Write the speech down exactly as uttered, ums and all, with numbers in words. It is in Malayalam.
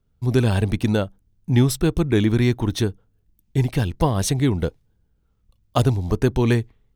മുതൽ ആരംഭിക്കുന്ന ന്യൂസ് പേപ്പർ ഡെലിവറിയെക്കുറിച്ച് എനിക്ക് അൽപ്പം ആശങ്കയുണ്ട്. അത് മുമ്പത്തെപ്പോലെ